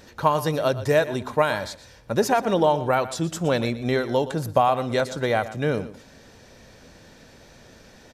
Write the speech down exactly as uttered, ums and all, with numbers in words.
causing a deadly crash. Now, this happened along Route two twenty near Locust Bottom yesterday afternoon.